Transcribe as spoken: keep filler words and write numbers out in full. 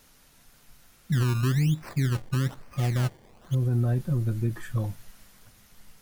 They didn't see the first product till the night of the big show.